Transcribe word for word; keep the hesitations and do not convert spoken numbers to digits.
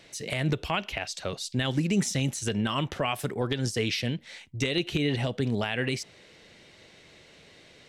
and the podcast host. Now, Leading Saints is a nonprofit organization dedicated to helping Latter-day